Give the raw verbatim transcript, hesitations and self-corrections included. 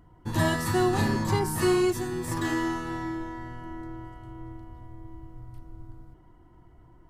That's the winter season's here.